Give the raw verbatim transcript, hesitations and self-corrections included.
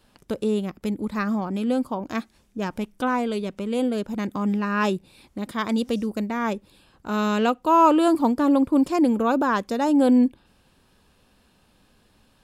ตัวเองอ่ะเป็นอุทาหรณ์ในเรื่องของอ่ะอย่าไปใกล้เลยอย่าไปเล่นเลยพนันออนไลน์นะคะอันนี้ไปดูกันได้เอ่อแล้วก็เรื่องของการลงทุนแค่หนึ่งร้อยบาทจะได้เงิน